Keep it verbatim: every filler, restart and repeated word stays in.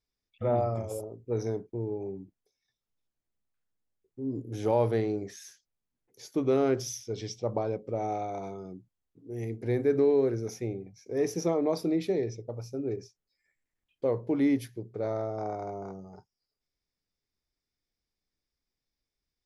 Hum, para, interessante. por exemplo, jovens estudantes, a gente trabalha para empreendedores, assim. Esse é o nosso nicho, é esse, acaba sendo esse. Para político, para